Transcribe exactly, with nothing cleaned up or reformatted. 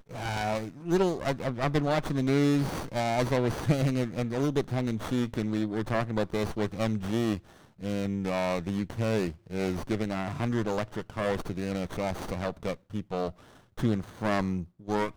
Uh, little, I've, I've been watching the news, uh, as I was saying, and, and a little bit tongue-in-cheek, and we were talking about this with M G in uh, the U K, is giving one hundred electric cars to the N H S to help get people to and from work